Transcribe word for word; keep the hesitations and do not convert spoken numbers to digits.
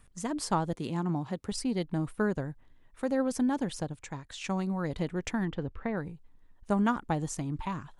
Zeb saw that the animal had proceeded no further, for there was another set of tracks showing where it had returned to the prairie, though not by the same path.